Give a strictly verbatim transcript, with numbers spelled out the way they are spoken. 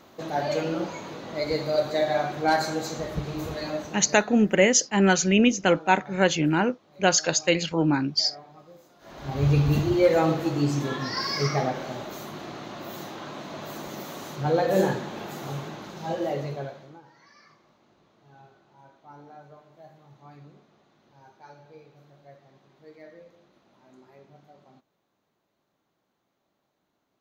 Està comprès en els límits del Parc Regional dels Castells Romans.